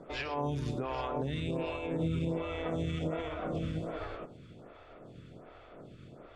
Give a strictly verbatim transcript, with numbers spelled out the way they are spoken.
جاودانه‌ای